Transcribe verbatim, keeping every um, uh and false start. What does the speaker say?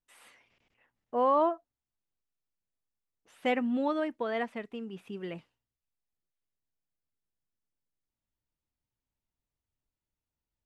O ser mudo y poder hacerte invisible.